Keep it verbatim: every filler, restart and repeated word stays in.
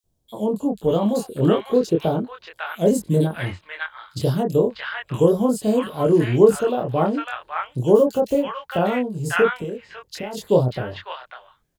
ᱩᱱᱠᱩ ᱯᱚᱨᱟᱢᱚᱥ ᱮᱢᱚᱜ ᱠᱚ ᱪᱮᱛᱟᱱ ᱟᱹᱲᱤᱥ ᱢᱮᱱᱟᱜᱼᱟ, ᱡᱟᱦᱟᱸ ᱫᱚ ᱜᱚᱲᱦᱚᱱ ᱥᱟᱹᱦᱤᱡ ᱟᱹᱨᱩ ᱨᱩᱣᱟᱹᱲ ᱥᱟᱞᱟᱜ ᱵᱟᱝ ᱜᱚᱲᱚ ᱠᱟᱛᱮ ᱴᱟᱲᱟᱝ ᱦᱤᱥᱟᱹᱵᱛᱮ ᱪᱟᱨᱡ ᱠᱚ ᱦᱟᱛᱟᱣᱟ ᱾